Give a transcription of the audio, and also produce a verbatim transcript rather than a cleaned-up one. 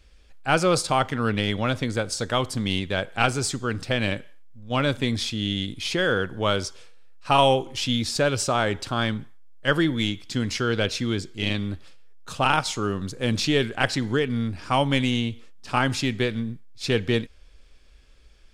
As I was talking to Renee, one of the things that stuck out to me that as a superintendent, one of the things she shared was how she set aside time every week to ensure that she was in classrooms. And she had actually written how many times she had been, she had been